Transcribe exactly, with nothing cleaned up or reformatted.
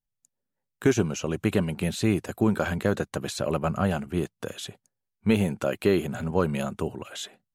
Kysymys oli pikemminkin siitä, kuinka hän käytettävissä olevan ajan viettäisi, mihin tai keihin hän voimiaan tuhlaisi.